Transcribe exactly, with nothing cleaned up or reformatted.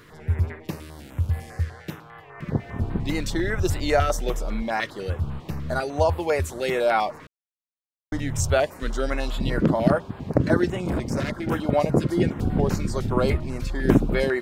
The interior of this E O S looks immaculate, and I love the way it's laid out. What you expect from a German engineered car. Everything is exactly where you want it to be, and the proportions look great, and the interior is very